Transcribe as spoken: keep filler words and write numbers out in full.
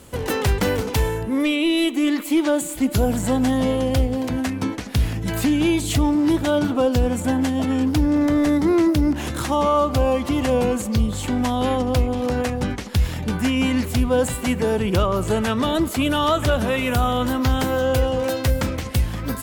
میدلتی بستی پر زنه تی چون می قلب لرزنه خواب گیر از میچوما دیلتی بستی دریا زنه من تی ناز حیرانمه